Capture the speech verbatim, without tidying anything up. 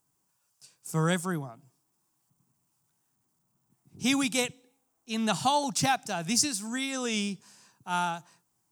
for everyone. Here we get in the whole chapter, this is really uh,